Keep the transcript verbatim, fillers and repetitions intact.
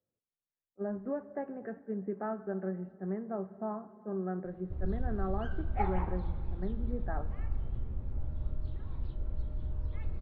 Les dues tècniques principals d'enregistrament del so són l'enregistrament analògic i l'enregistrament digital.